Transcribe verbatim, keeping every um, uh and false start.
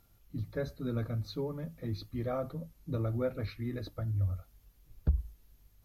Il testo della canzone è ispirato dalla guerra civile spagnola.